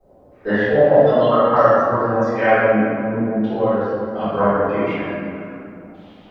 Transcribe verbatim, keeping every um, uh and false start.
The shell of our hearts working together and moving towards a brighter future.